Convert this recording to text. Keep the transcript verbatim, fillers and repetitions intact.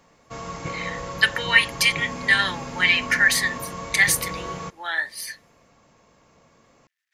The boy didn't know what a person's destiny was.